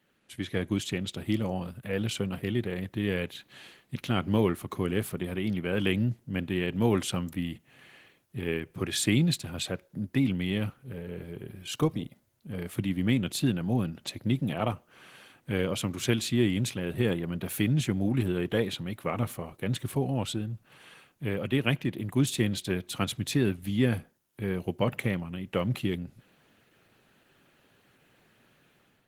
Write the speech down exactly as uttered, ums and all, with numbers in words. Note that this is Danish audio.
Så vi skal have gudstjenester hele året, alle søn- og helligdage. Det er et, et klart mål for K L F, og det har det egentlig været længe, men det er et mål, som vi øh, på det seneste har sat en del mere øh, skub i, øh, fordi vi mener, at tiden er moden, teknikken er der. Øh, og som du selv siger i indslaget her, jamen der findes jo muligheder i dag, som ikke var der for ganske få år siden. Øh, og det er rigtigt, en gudstjeneste transmitteret via øh, robotkameraerne i Domkirken,